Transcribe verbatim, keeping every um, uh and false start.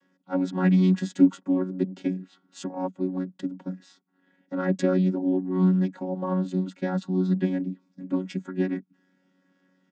I was mighty anxious to explore the big caves, so off we went to the place. And I tell you, the old ruin they call Montezuma's castle is a dandy, and don't you forget it.